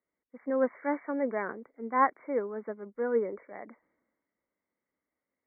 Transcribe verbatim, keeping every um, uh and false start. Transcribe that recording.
The snow was fresh on the ground, and that too was of a brilliant red.